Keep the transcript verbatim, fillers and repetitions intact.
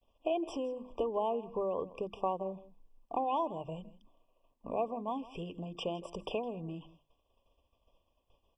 Into the wide world, good father, or out of it, wherever my feet may chance to carry me.